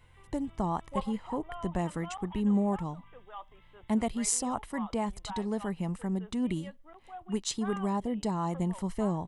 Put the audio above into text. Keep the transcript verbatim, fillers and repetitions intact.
been thought that he hoped the beverage would be mortal, and that he sought for death to deliver him from a duty which he would rather die than fulfill.